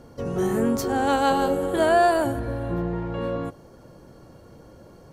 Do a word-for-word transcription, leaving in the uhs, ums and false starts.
mental love.